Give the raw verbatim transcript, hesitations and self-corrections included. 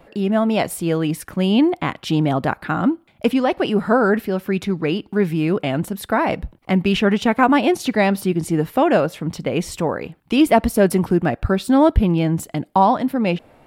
Email me at cialiseclean at gmail dot com. If you like what you heard, feel free to rate, review, and subscribe. And be sure to check out my Instagram so you can see the photos from today's story. These episodes include my personal opinions, and all information